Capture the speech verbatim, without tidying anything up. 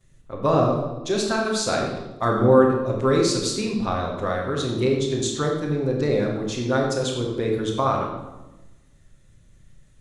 Above, just out of sight, are moored a brace of steam pile drivers engaged in strengthening the dam which unites us with Baker's Bottom.